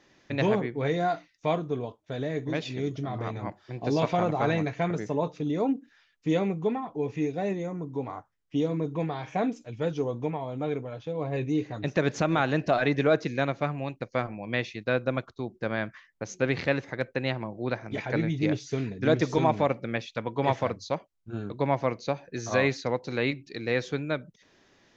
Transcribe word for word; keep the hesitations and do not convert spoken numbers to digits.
من يا الظهر حبيبي وهي فرض الوقت فلا يجوز أن ماشي. يجمع ما بينهما. ما أنت الله صح، أنا فرض علينا فاهمك خمس حبيبي. صلوات في اليوم، في يوم الجمعة وفي غير يوم الجمعة. في يوم الجمعة خمس، الفجر والجمعة والمغرب والعشاء، وهذه خمس. أنت بتسمع اللي أنت قاريه دلوقتي، اللي أنا فاهمه وأنت فاهمه، ماشي، ده ده مكتوب تمام، بس ده بيخالف حاجات تانية موجودة احنا يا بنتكلم حبيبي دي فيها مش سنة، دي دلوقتي. مش الجمعة سنة. فرض، ماشي، طب الجمعة فرض افهم. صح؟ مم. الجمعة فرض صح، ازاي اه صلاة العيد اللي هي سنة